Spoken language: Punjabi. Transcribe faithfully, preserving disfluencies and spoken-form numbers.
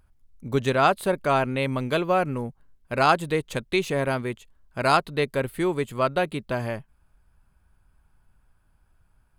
ਗੁਜਰਾਤ ਸਰਕਾਰ ਨੇ ਮੰਗਲਵਾਰ ਨੂੰ ਰਾਜ ਦੇ ਛੱਤੀ ਸ਼ਹਿਰਾਂ ਵਿੱਚ ਰਾਤ ਦੇ ਕਰਫਿਊ ਵਿੱਚ ਵਾਧਾ ਕੀਤਾ ਹੈ।